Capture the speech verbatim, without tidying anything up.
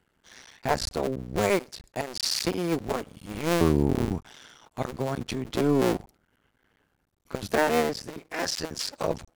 has to wait and see what you are going to do. Because that is the essence of